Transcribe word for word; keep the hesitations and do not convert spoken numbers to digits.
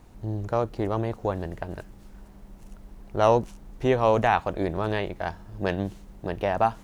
อืมก็คิดว่าไม่ควรเหมือนกันอะแล้วพี่เขาด่าคนอื่นว่าไงอีกอะเหมือนเหมือนแกปะ